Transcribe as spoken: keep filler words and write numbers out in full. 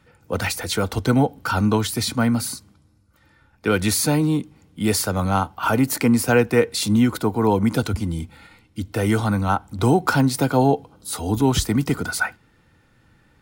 私たちはとても感動してしまいます。では実際にイエス様が貼り付けにされて死にゆくところを見たときに、一体ヨハネがどう感じたかを想像してみてください。